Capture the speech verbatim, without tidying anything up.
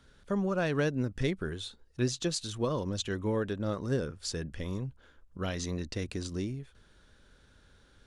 "From what I read in the papers, it is just as well Mister Gore did not live," said Payne, rising to take his leave.